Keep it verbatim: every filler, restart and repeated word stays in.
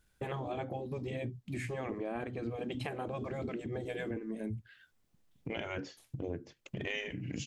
genel olarak oldu diye düşünüyorum ya. Herkes böyle bir kenarda duruyordur gibime geliyor benim yani. Evet, evet. Ee,